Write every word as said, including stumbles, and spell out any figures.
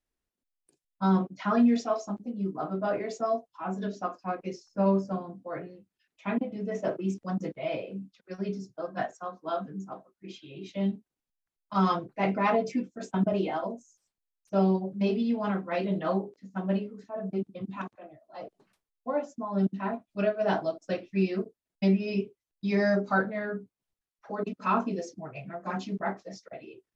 Um, telling yourself something you love about yourself, positive self-talk is so, so important. Trying to do this at least once a day to really just build that self-love and self-appreciation. Um, that gratitude for somebody else. So maybe you want to write a note to somebody who's had a big impact on your life, or a small impact, whatever that looks like for you. Maybe your partner poured you coffee this morning or got you breakfast ready.